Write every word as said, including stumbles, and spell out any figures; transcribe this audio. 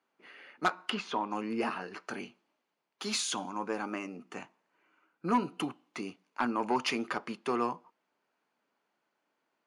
Ma chi sono gli altri? Chi sono veramente? Non tutti hanno voce in capitolo